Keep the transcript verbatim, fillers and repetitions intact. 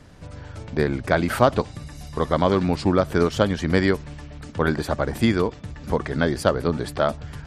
del califato proclamado en Mosul hace dos años y medio por el desaparecido, porque nadie sabe dónde está,